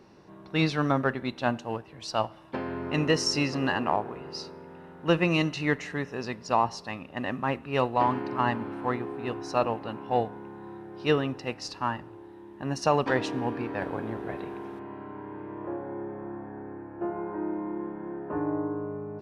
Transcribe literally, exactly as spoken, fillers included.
Please remember to be gentle with yourself, in this season and always. Living into your truth is exhausting, and it might be a long time before you feel settled and whole. Healing takes time, and the celebration will be there when you're ready.